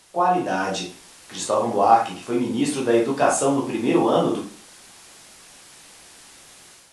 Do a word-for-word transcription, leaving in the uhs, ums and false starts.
qualidade. Cristóvão Buarque, que foi ministro da Educação no primeiro ano do